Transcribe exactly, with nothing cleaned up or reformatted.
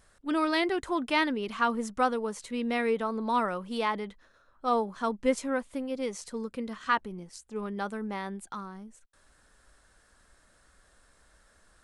When Orlando told Ganymede how his brother was to be married on the morrow, he added, "Oh, how bitter a thing it is to look into happiness through another man's eyes."